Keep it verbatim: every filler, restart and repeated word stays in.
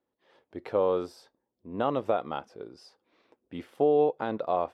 because none of that matters. Before and after